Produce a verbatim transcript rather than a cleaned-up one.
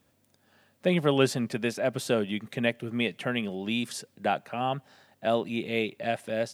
Thank you for listening to this episode. You can connect with me at turning leafs dot com, L E A F S